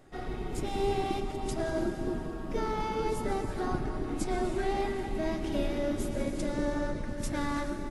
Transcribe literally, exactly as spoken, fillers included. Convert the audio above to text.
Tick-tock goes the clock till river kills the doctor.